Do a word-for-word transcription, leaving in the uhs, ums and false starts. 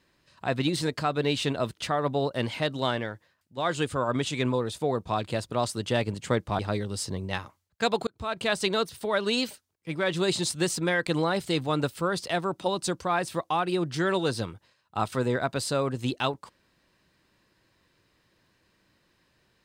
I've been using a combination of Chartable and Headliner, largely for our Michigan Motors Forward podcast, but also the Jag in Detroit podcast, how you're listening now. A couple quick podcasting notes before I leave. Congratulations to This American Life. They've won the first ever Pulitzer Prize for audio journalism uh, for their episode, The Out.